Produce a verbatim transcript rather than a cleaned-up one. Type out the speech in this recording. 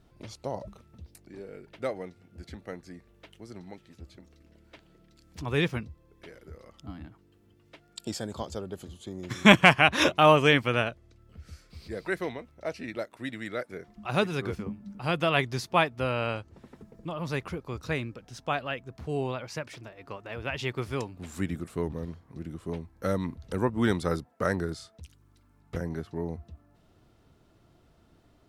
That's dark. Yeah, that one, the chimpanzee. Wasn't a monkey, the chimp. Are they different? Yeah, they are. Oh, yeah. He said he can't tell the difference between you. I was waiting for that. Yeah, great film, man. Actually, like, really, really liked it. I heard it's a good film. I heard that, like, despite the, not I don't say critical acclaim, but despite, like, the poor like reception that it got, that it was actually a good film. Really good film, man. Really good film. Um, and Robbie Williams has bangers. Bangers, bro.